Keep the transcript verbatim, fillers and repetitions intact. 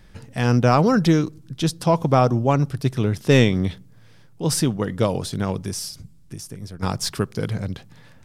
And uh, I wanted to just talk about one particular thing. We'll see where it goes. You know, this these things are not scripted, and